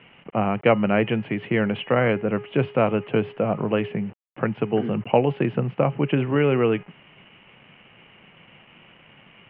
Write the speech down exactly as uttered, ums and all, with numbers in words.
uh, government agencies here in Australia that have just started to start releasing principles and policies and stuff, which is really, really